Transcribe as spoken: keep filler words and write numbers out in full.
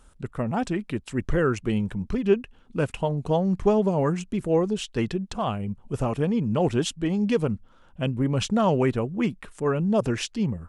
The Carnatic, its repairs being completed, left Hong Kong twelve hours before the stated time, without any notice being given, and we must now wait a week for another steamer.